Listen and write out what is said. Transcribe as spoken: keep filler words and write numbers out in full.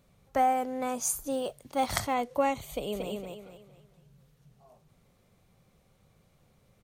Be nes di ddechrau gwerthu i mi?